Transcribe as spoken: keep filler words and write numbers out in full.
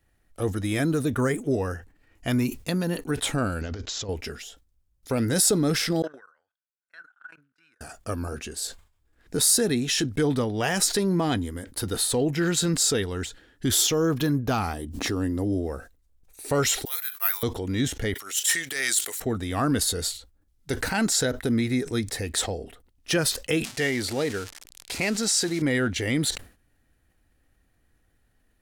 over the end of the Great War and the imminent return of its soldiers. From this emotional world, an idea emerges. The city should build a lasting monument to the soldiers and sailors who served and died during the war. First floated by local newspapers two days before the armistice, the concept immediately takes hold. Just eight days later, Kansas City Mayor James